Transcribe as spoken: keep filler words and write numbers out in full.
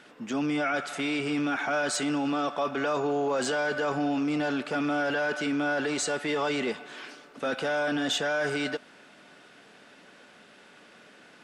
جمعت فيه محاسن ما قبله وزاده من الكمالات ما ليس في غيره، فكان شاهدا